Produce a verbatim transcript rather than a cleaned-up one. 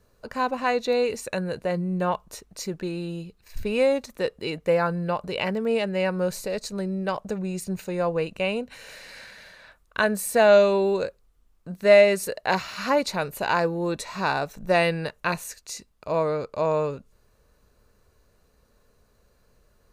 carbohydrates and that they're not to be feared, that they are not the enemy, and they are most certainly not the reason for your weight gain. And so there's a high chance that I would have then asked or or